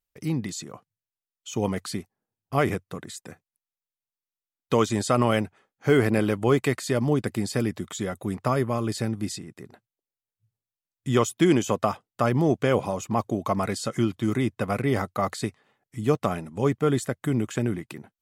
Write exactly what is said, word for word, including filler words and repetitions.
indisio, suomeksi aihetodiste. Toisin sanoen, höyhenelle voi keksiä muitakin selityksiä kuin taivaallisen visiitin. Jos tyynysota tai muu peuhaus makuukamarissa yltyy riittävän riehakkaaksi, jotain voi pölistä kynnyksen ylikin.